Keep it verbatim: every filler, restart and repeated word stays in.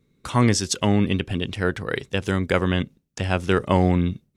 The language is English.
Kong is its own independent territory. They have their own government. They have their own